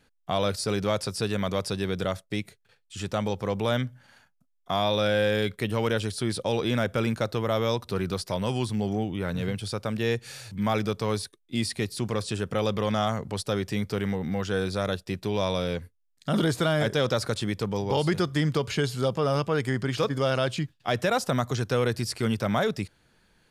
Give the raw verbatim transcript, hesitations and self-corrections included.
ale chceli dvadsaťsedem a dvadsaťdeväť draft pick, čiže tam bol problém. Ale keď hovoria, že chcú ísť all in, aj Pelinka to vravel, ktorý dostal novú zmluvu, ja neviem, čo sa tam deje. Mali do toho ísť, keď sú proste, že pre LeBrona postaviť tým, ktorý môže zahrať titul, ale... Na druhej strane... Aj to je otázka, či by to bol vlastne... Bol by to tým top šesť na západe, keby prišli to... tí dva hráči? Aj teraz tam akože teoreticky oni tam majú tých